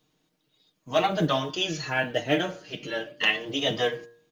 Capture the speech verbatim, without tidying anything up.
One of the donkeys had the head of Hitler and the other